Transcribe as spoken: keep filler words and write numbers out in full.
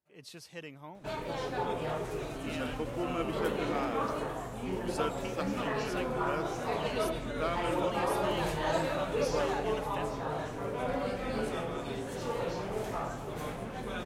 It's just hitting home.